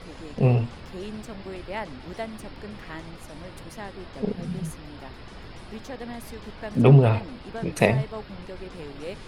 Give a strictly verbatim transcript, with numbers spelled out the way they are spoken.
대구에게 음. 개인정보에 대한 무단 접근 가능성을 조사하고 있다고 발표했습니다. 리처드 마스 국방장관은 이번 사이버 공격의 배후에